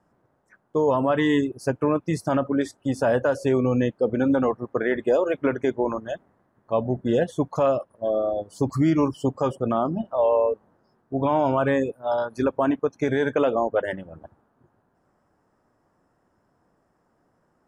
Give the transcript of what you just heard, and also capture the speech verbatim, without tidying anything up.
तो हमारी सेक्टर उनतीस थाना पुलिस की सहायता से उन्होंने एक अभिनंदन होटल पर रेड किया और एक लड़के को उन्होंने काबू किया है। सुखा सुखवीर उर्फ सुखा उसका नाम है और वो गांव हमारे जिला पानीपत के रेरकला गांव का रहने वाला है।